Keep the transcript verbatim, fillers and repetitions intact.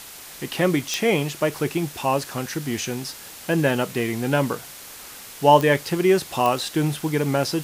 It can be changed by clicking Pause Contributions and then updating the number. While the activity is paused, students will get a message